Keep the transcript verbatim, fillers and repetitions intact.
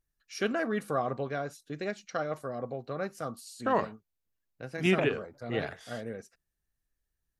Shouldn't I read for Audible, guys? Do you think I should try out for Audible? Don't I sound soothing? Sure. That sounds great. Don't yes. I? All right, anyways.